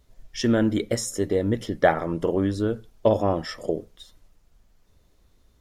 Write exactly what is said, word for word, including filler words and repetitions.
schimmern die Äste der Mitteldarmdrüse orangerot.